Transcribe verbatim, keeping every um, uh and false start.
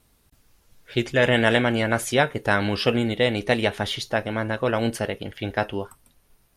Hitlerren Alemania naziak eta Mussoliniren Italia faxistak emandako laguntzarekin finkatua.